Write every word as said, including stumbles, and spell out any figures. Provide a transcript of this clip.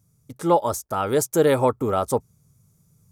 कितलो अस्ताव्यस्त रे हो टूराचो